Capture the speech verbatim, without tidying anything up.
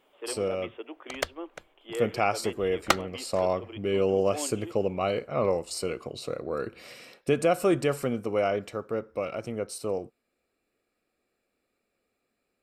It's a fantastic way of viewing the song. Maybe a little less cynical than my, I don't know if cynical is the right word. They're definitely different than the way I interpret, but I think that's still